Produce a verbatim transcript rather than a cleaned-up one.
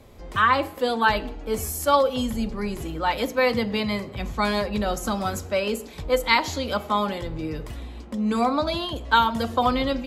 I feel like it's so easy breezy. Like, it's better than being in, in front of, you know, someone's face. It's actually a phone interview. Normally, um, the phone interview